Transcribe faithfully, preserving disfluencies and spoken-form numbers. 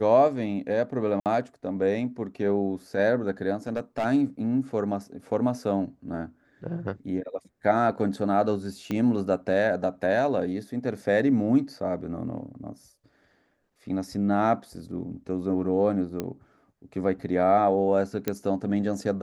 jovem é problemático também, porque o cérebro da criança ainda está em, em forma, em formação, né? Aham. E ela ficar condicionada aos estímulos da, te, da tela, isso interfere muito, sabe, no, no- nas, enfim, nas sinapses dos teus neurônios, o, o que vai criar, ou essa questão também de ansiedade